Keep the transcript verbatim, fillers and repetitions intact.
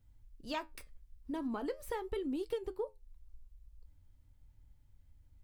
యాక్! నా మలం శాంపిల్ మీకెందుకు?